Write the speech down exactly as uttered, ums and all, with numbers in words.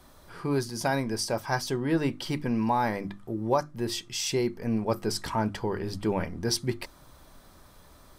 who is designing this stuff has to really keep in mind what this shape and what this contour is doing. This becomes